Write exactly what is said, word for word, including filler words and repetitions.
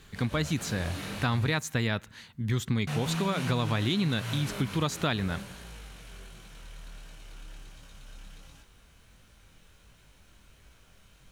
Композиция. Там в ряд стоят бюст Маяковского, голова Ленина и скульптура Сталина.